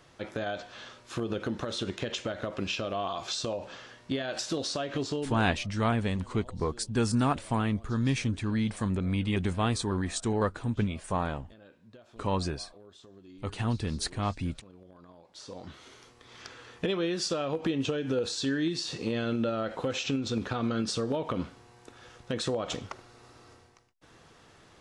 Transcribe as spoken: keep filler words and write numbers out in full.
like that for the compressor to catch back up and shut off. So yeah, it still cycles a little bit. Flash drive in QuickBooks does not find permission to read from the media device or restore a company file. Causes. Accountants copied. So anyways, I uh, hope you enjoyed the series, and uh, questions and comments are welcome. Thanks for watching.